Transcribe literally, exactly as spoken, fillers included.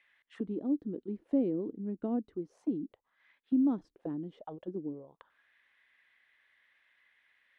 Should he ultimately fail in regard to his seat, he must vanish out of the world.